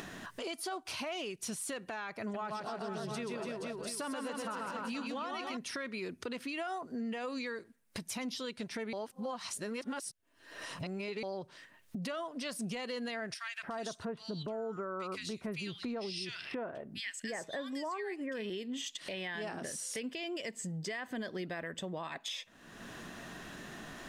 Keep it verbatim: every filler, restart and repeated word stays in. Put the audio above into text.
It's okay to sit back and watch, and watch others, others do, do, it. do it. Some, Some of the time. time. You, you want to contribute, but if you don't know you're potentially contributing, then it must. Don't just get in there and try to try push, to push the boulder because, because you feel, you, feel you should. Yes, as, yes, long, as, long as you're engaged and yes. thinking, it's definitely better to watch